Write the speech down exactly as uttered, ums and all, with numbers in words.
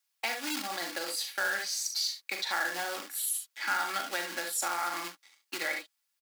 every moment, those first guitar notes come when the song, either I